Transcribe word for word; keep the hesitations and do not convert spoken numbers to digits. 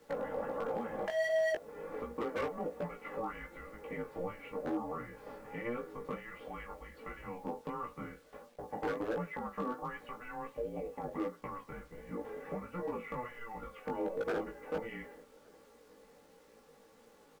We are late. Since I have no footage for you due to the cancellation of our race, and since I usually release videos on Thursdays, or provide all short track racer viewers a little throwback Thursday video, footage I want to show you is from August twenty-eighth.